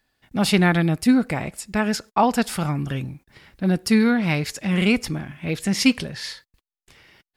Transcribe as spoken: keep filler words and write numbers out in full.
En als je naar de natuur kijkt, daar is altijd verandering. De natuur heeft een ritme, heeft een cyclus.